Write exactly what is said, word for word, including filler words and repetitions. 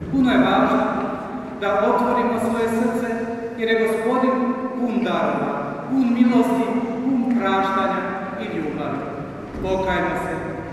Puno je važno da otvorimo svoje srce, jer je Gospodin pun darova, pun milosti, pun praštanja i ljubavi. Pokajmo se